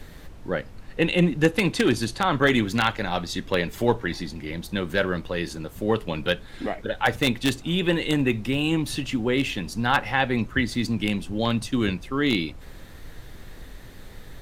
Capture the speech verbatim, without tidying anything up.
Right. And and the thing, too, is this Tom Brady was not going to obviously play in four preseason games. No veteran plays in the fourth one. But, right. but I think just even in the game situations, not having preseason games one, two, and three,